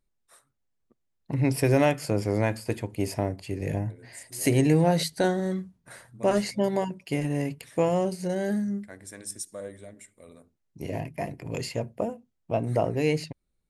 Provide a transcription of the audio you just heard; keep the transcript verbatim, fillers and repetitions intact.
Sezen Aksu. Sezen Aksu da çok iyi sanatçıydı ya. Evet yani Sil baştan başlamak gerek. başlamak gerek bazen. Kanka senin ses baya güzelmiş bu arada. Ya kanka boş yapma. Ben dalga geçme.